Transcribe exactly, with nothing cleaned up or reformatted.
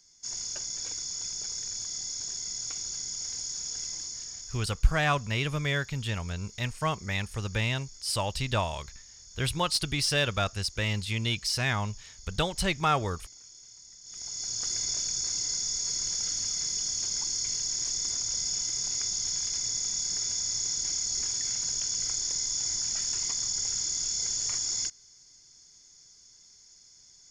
who is a proud Native American gentleman and frontman for the band Salty Dog. There's much to be said about this band's unique sound, but don't take my word for it.